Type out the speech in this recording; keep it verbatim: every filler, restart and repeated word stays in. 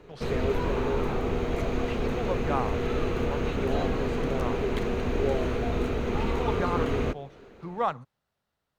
People of God are people. People of God are people who run.